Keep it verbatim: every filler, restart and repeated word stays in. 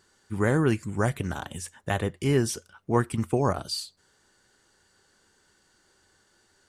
we rarely recognize that it is working for us.